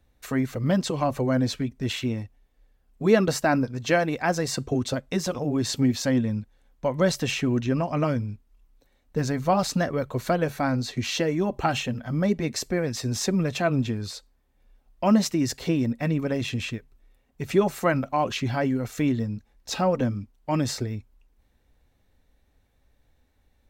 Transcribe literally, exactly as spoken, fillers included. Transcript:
three for Mental Health Awareness Week this year. We understand that the journey as a supporter isn't always smooth sailing, but rest assured you're not alone. There's a vast network of fellow fans who share your passion and may be experiencing similar challenges. Honesty is key in any relationship. If your friend asks you how you are feeling, tell them honestly.